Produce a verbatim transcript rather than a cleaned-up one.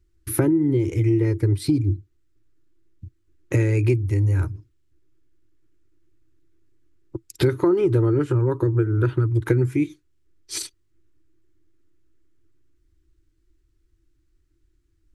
الفن التمثيلي. آه جدا يعني. تقني ده ملوش علاقة باللي احنا بنتكلم فيه.